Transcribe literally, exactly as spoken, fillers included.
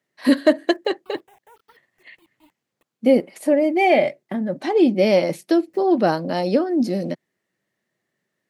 で、それで、あの、パリでストップオーバーがよんじゅうな